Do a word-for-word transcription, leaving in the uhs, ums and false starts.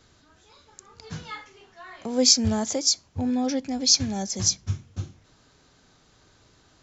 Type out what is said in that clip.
восемнадцать умножить на восемнадцать